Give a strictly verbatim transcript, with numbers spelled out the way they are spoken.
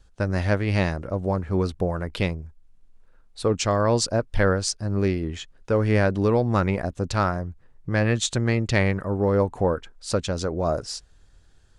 than the heavy hand of one who was born a king. So Charles at Paris and Liege, though he had little money at the time, managed to maintain a royal court such as it was.